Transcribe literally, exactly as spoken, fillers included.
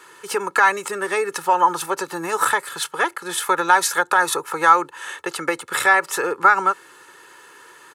Weet je, elkaar niet in de reden te vallen, anders wordt het een heel gek gesprek. Dus voor de luisteraar thuis, ook voor jou, dat je een beetje begrijpt uh, waarom het...